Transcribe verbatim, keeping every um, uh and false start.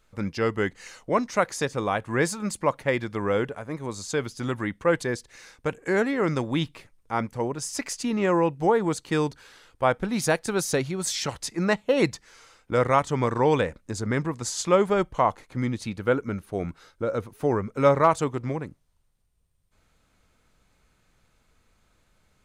In Joburg, one truck set alight, residents blockaded the road. I think it was a service delivery protest. But earlier in the week, I'm told, a sixteen-year-old boy was killed by police. Activists say he was shot in the head. Lerato Marole is a member of the Slovo Park Community Development Forum. Lerato, good morning.